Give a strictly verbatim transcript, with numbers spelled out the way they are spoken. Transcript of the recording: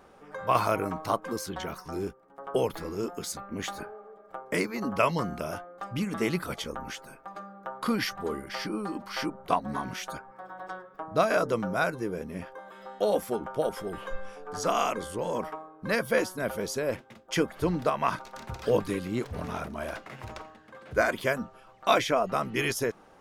Baharın tatlı sıcaklığı ortalığı ısıtmıştı. Evin damında bir delik açılmıştı. Kış boyu şıp şıp damlamıştı. Dayadım merdiveni, oful poful, zar zor, nefes nefese çıktım dama, o deliği onarmaya. Derken aşağıdan biri ses...